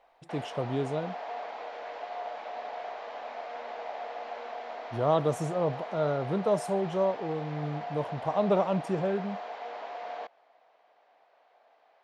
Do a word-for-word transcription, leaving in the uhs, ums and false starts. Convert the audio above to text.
Richtig stabil sein. Ja, das ist aber äh, Winter Soldier und noch ein paar andere Anti-Helden.